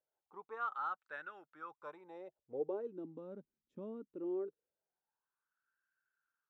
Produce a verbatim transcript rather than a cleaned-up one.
કૃપયા આપ તેનો ઉપયોગ કરીને મોબાઈલ નંબર છ ત્રણ